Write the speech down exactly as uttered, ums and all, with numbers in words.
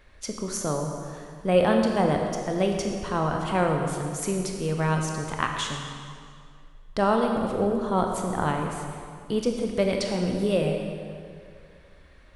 Sickle cell lay undeveloped, a latent power of heroism soon to be aroused into action. Darling of all hearts and eyes, Edith had been at home a year